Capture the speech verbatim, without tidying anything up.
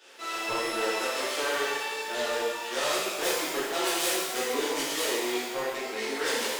John, thank you for coming in to the O B J party. Thank you very much.